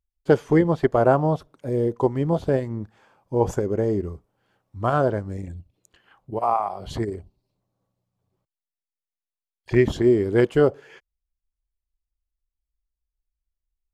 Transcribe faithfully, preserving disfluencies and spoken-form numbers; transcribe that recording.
Entonces fuimos y paramos, eh, comimos en Ocebreiro. Madre mía. Wow, sí. Sí, sí. De hecho,